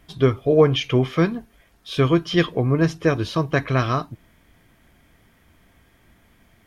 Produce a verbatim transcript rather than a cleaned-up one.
de Hohenstaufen se retire au monastère de Santa Clara.